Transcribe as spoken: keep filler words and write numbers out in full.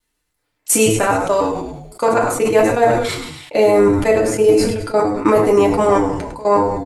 sisas o cosas así, ya sabes. Eh, pero sí, eso es lo que me tenía como un poco